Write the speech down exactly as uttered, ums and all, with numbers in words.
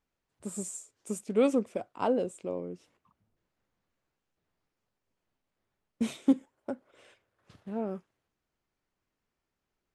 Das ist, das ist die Lösung für alles, glaube ich. Ja.